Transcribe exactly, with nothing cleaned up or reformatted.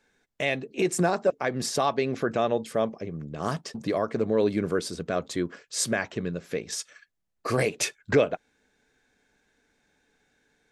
And it's not that I'm sobbing for Donald Trump. I am not. The arc of the moral universe is about to smack him in the face. Great. Good.